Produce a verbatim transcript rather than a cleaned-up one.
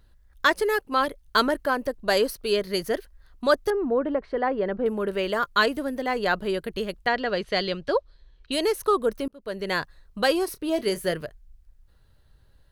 Achanakmar Amarkantak biosphere reserve మొత్తం మూడు లక్షల ఎనభై మూడు వేల ఐదు వందల యాభై ఒకటి హెక్టార్ల వైశాల్యంతో యునెస్కో గుర్తింపు పొందిన బయోస్పియర్ రిజర్వ్.